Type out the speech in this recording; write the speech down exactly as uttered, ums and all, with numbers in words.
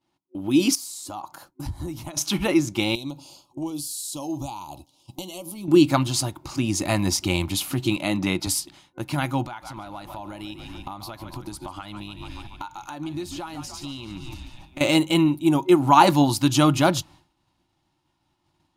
We suck. Yesterday's game was so bad. And every week I'm just like, please end this game. Just freaking end it. Just, like, can I go back to my life already um, so I can put this behind me? I, I mean, this Giants team, and, and, you know, it rivals the Joe Judge